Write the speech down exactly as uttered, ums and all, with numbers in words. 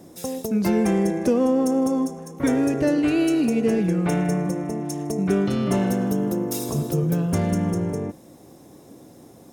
ずっと二人だよ、どんなことが